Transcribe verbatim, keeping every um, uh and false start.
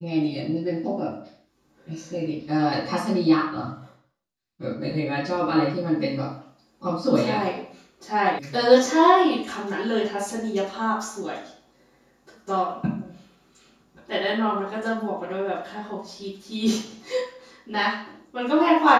ยังไงดีอะมันเป็นพวกแบบ aesthetic เอ่อทัศนียะเหรอแบบหมายถึงว่าชอบอะไรที่มันเป็นแบบความสวยอะใช่ใช่เออใช่คำนั้นเลยทัศนียภาพสวยถูกต้องแต่แน่นอนมันก็จะบวกไปด้วยแบบค่าของชีพที่นะมันก็แพงกว่า